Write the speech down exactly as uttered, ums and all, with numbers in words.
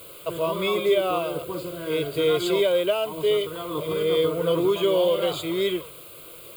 La familia este, sigue adelante, eh, un orgullo recibir